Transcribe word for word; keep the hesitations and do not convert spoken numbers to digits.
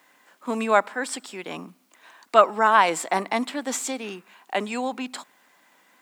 whom you are persecuting. But rise and enter the city, and you will be told